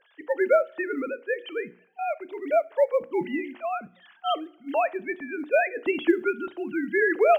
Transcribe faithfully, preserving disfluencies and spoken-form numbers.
Probably about seven minutes, actually. Uh, we're talking about proper boogieing time. Um, Mike is messaging saying a t-shirt business will do very well.